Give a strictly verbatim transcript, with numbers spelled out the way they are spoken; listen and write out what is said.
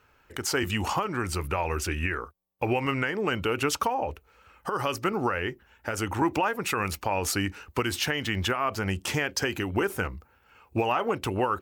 It could save you hundreds of dollars a year. A woman named Linda just called. Her husband, Ray, has a group life insurance policy, but is changing jobs and he can't take it with him. Well, I went to work